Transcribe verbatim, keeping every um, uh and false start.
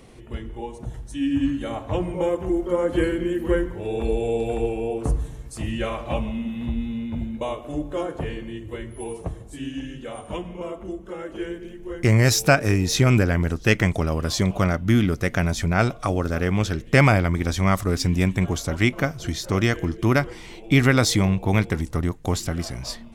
Cuencos, siya hamba kuka yeni cuencos, siya hamba kuka yeni cuencos, siya hamba kuka yeni cuencos. En esta edición de la Hemeroteca, en colaboración con la Biblioteca Nacional, abordaremos el tema de la migración afrodescendiente en Costa Rica, su historia, cultura y relación con el territorio costarricense.